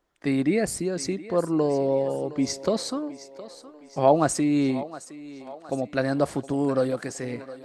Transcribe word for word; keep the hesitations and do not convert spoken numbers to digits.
Te diría sí o sí por lo vistoso, o aún así como planeando a futuro, yo qué sé.